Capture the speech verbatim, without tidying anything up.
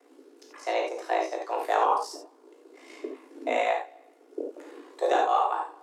Ça a été cette conférence. Et tout d'abord,